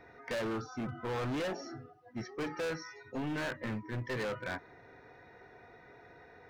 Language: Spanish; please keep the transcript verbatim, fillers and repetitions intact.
caducifolias dispuestas una enfrente de otra.